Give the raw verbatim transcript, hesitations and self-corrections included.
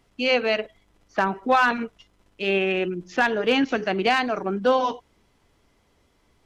Kiever, San Juan, eh, San Lorenzo, Altamirano, Rondó,